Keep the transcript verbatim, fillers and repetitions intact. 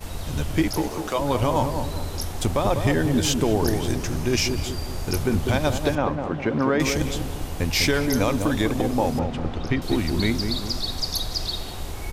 and the people who call it home. It's about hearing the stories and traditions that have been passed down for generations and sharing unforgettable moments with the people you meet